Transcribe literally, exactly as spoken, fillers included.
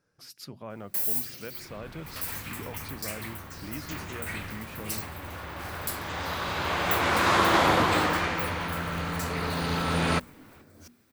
zu Rainer Krumms Webseite, wie auch zu seinen lesenswerten Büchern.